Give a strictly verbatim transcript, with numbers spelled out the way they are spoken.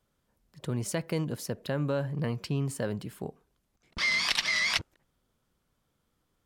the twenty-second of September nineteen seventy-four.